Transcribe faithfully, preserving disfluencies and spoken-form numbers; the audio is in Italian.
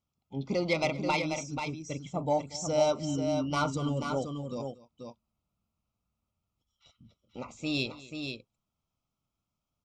Non credo di aver mai visto, mai visto per chi fa box un naso non rotto. rotto. Ma sì, sì.